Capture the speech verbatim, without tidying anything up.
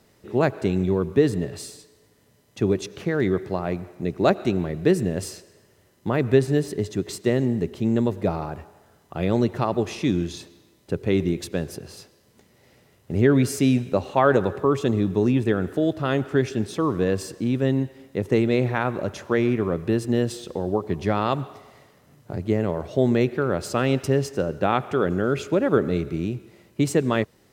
neglecting your business. To which Carrie replied, neglecting my business? My business is to extend the kingdom of God. I only cobble shoes to pay the expenses. And here we see the heart of a person who believes they're in full-time Christian service, even if they may have a trade or a business or work a job, again, or a homemaker, a scientist, a doctor, a nurse, whatever it may be. He said, my